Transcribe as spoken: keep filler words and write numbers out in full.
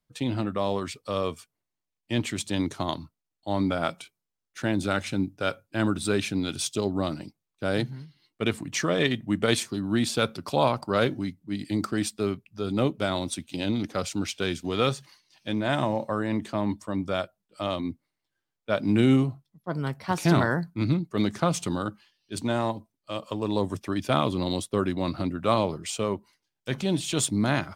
fourteen hundred dollars of interest income on that transaction, that amortization that is still running. Okay. Mm-hmm. But if we trade, we basically reset the clock, right? We, we increase the, the note balance again, the customer stays with us. And now our income from that, um, that new from the customer, mm-hmm, from the customer is now a, a little over three thousand, almost three thousand one hundred dollars. So again, it's just math.